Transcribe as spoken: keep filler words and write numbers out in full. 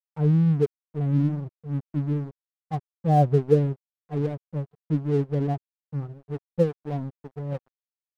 I will explain something to you after the word I have said to you the last time. The third line together.